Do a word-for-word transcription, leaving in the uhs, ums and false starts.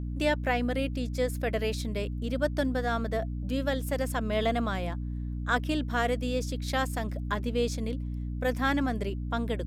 India primary teachers ഫെഡറേഷന്റെ ഇരുപത്തൊൻപതാമത് ദ്വിവത്സര സമ്മേളനമായ അഖിൽ ഭാരതീയ ശിക്ഷാ സംഘ് അധിവേശനിൽ പ്രധാനമന്ത്രി പങ്കെടുക്കും.